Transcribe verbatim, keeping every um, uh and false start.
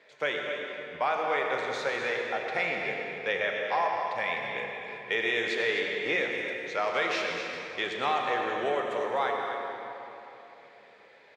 Faith. By the way, it doesn't say they attained it. They have obtained it. It is a gift. Salvation is not a reward for the right.